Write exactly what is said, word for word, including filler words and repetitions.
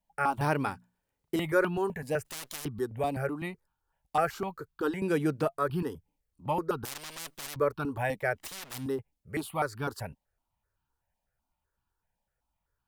आधारमा, एगरमोन्ट जस्ता केही विद्वानहरूले अशोक कलिङ्ग युद्धअघि नै बौद्ध धर्ममा परिवर्तन भएका थिए भन्ने विश्वास गर्छन्।